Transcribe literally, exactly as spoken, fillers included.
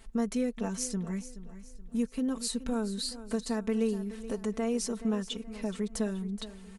My dear Glastonbury, you cannot suppose that I believe that the days of magic have returned.